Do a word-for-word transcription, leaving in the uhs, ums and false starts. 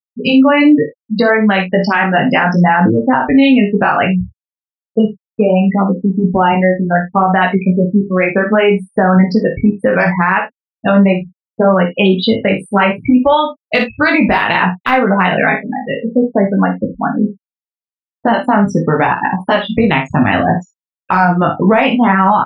England during like the time that Downton Abbey was happening. It's about like this gang called the Peaky Blinders, and they're called that because they keep razor blades sewn into the piece of their hat. And when they go like ape shit, they slice people. It's pretty badass. I would highly recommend it. It takes place in like the twenties. That sounds super badass. That should be next on my list. Um, right now,